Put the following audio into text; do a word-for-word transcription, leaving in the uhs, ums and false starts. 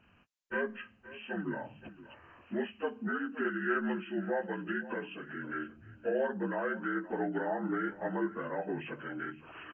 शिमला मुस्तकबिल के लिए मंसूबाबंदी कर सकेंगे और बनाए गए प्रोग्राम में अमल पैरा हो सकेंगे।